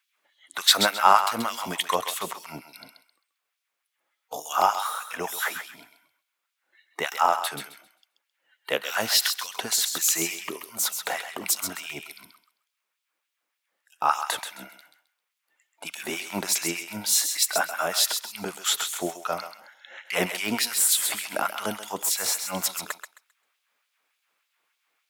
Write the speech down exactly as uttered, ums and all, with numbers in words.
durch seinen Atem auch mit Gott verbunden. Ruach Elohim, der Atem, der Geist Gottes beseelt uns und behält uns am Leben. Atmen. Die Bewegung des Lebens ist ein meist unbewusster Vorgang, der im Gegensatz zu vielen anderen Prozessen in unserem